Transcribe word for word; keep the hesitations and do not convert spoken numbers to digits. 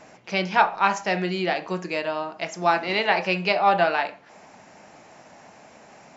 can help us family like go together as one and then like can get all the like